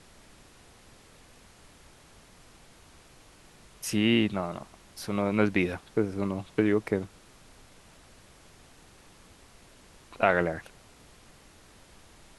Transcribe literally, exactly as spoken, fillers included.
Sí, no, no, eso no, no es vida, pues eso no, te digo que hágale, hágale.